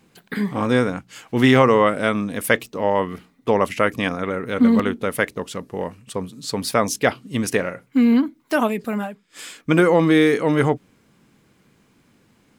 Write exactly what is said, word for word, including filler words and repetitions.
Ja, det är det. Och vi har då en effekt av dollarförstärkningen eller, eller mm. valutaeffekt också på, som, som svenska investerare. Mm, det har vi på de här. Men du, om vi, om vi hoppar